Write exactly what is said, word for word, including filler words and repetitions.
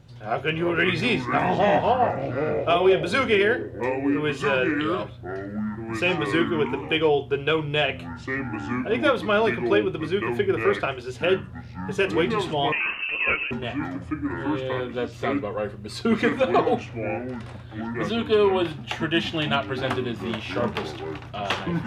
How can you already see? Uh, we have Bazooka here, who is uh, same Bazooka with the big old, the no neck. I think that was my only complaint with the Bazooka figure the first time, is his head, his head's way too small. Neck. Yeah, that sounds about right for Bazooka, though. Bazooka was traditionally not presented as the sharpest uh, knife.